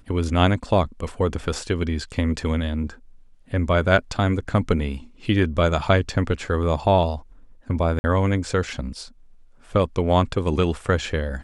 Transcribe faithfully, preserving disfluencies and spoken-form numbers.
It was nine o'clock before the festivities came to an end, and by that time the company, heated by the high temperature of the hall and by their own exertions, felt the want of a little fresh air.